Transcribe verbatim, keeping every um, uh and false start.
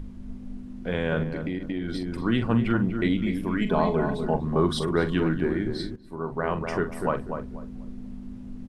and it is three hundred eighty-three dollars on most regular days for a round-trip flight.